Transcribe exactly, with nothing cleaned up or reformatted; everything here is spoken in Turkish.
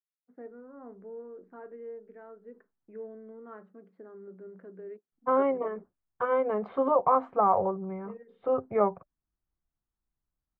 Sevmem ama bu sadece birazcık yoğunluğunu açmak için anladığım kadarıyla. Aynen. Aynen. Sulu asla olmuyor. Evet, Su yok.